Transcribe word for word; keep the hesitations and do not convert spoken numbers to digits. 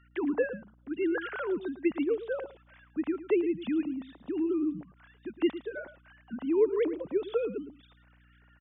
Do that, but in the house and busy yourself with your daily duties, your loo, your visitor, and the ordering of your servants.